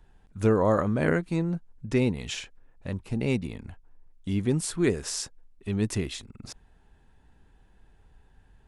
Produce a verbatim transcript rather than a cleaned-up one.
There are American, Danish, and Canadian, even Swiss, imitations.